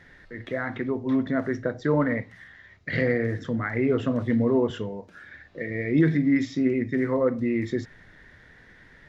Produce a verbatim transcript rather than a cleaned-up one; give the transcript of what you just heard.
perché anche dopo l'ultima prestazione, eh, insomma, io sono timoroso. Eh, io ti dissi, ti ricordi, se